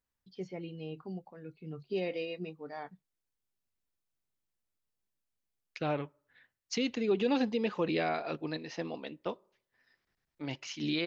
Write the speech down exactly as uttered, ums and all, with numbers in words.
y que se alinee como con lo que uno quiere mejorar. Claro. Sí, te digo, yo no sentí mejoría alguna en ese momento. Me exilié